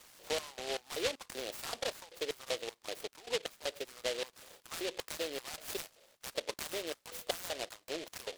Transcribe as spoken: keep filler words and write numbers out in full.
в моем поколении самый период развод, другой такой период развод, все поколения вообще, это поколение постоянно там двух-трех.